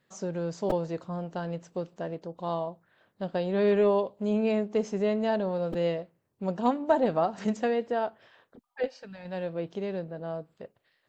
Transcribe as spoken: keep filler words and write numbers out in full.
する掃除簡単に作ったりとか、なんかいろいろ人間って自然にあるもので、まあ、頑張れば、めちゃめちゃプロフェッショナルになれば生きれるんだなって